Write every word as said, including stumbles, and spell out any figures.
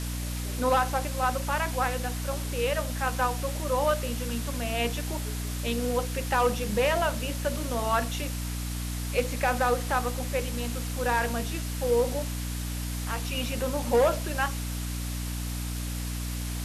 No lado, só que do lado paraguaio da fronteira, um casal procurou atendimento médico em um hospital de Bela Vista do Norte. Esse casal estava com ferimentos por arma de fogo, atingido no rosto e nas